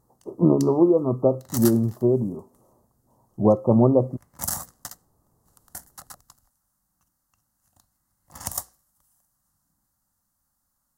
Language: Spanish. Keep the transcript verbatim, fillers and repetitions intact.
Me lo voy a anotar y en serio. Guacamole aquí.